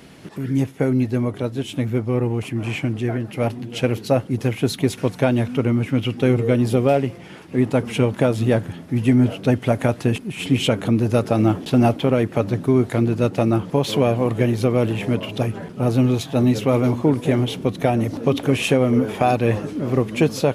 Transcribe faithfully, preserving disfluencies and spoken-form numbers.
nie w pełni demokratycznych wyborów osiemdziesiąt dziewięć, czwartego czerwca i te wszystkie spotkania, które myśmy tutaj organizowali. I tak przy okazji, jak widzimy tutaj plakaty Ślicza kandydata na senatora i Patykuły kandydata na posła, organizowaliśmy tutaj razem ze Stanisławem Hulkiem spotkanie pod kościołem Fary w Róbczycach.